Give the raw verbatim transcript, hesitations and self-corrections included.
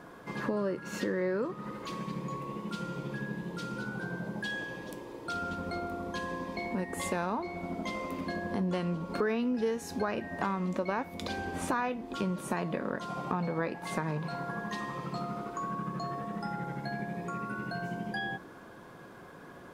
pull it through. Like so. And then bring this white, um, the left side inside the, on the right side.